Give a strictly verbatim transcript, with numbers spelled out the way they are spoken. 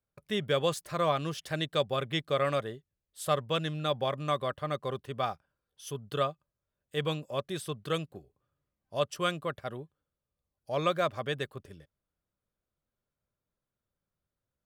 ଜାତି ବ୍ୟବସ୍ଥାର ଆନୁଷ୍ଠାନିକ ବର୍ଗୀକରଣରେ ସର୍ବନିମ୍ନ ବର୍ଣ୍ଣ ଗଠନ କରୁଥିବା ଶୂଦ୍ର ଏବଂ ଅତିଶୂଦ୍ରଙ୍କୁ ଅଛୁଆଁଙ୍କ ଠାରୁ ଅଲଗା ଭାବେ ଦେଖୁଥିଲେ ।